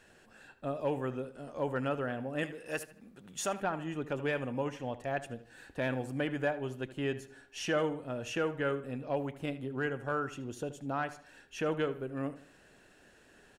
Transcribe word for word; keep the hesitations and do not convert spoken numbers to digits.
uh, over the uh, over another animal, and that's sometimes usually because we have an emotional attachment to animals. Maybe that was the kid's show uh, show goat, and oh, we can't get rid of her. She was such a nice show goat, but